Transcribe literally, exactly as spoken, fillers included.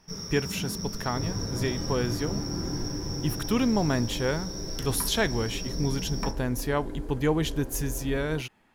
pierwsze spotkanie z jej poezją? I w którym momencie dostrzegłeś ich muzyczny potencjał i podjąłeś decyzję, że